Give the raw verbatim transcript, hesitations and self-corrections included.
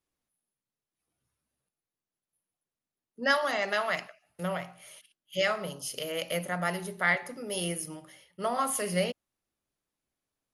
Não é, não é, não é. Realmente, é é trabalho de parto mesmo. Nossa, gente